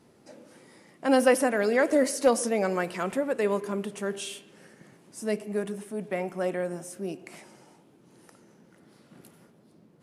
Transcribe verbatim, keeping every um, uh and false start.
And as I said earlier, they're still sitting on my counter, but they will come to church so they can go to the food bank later this week.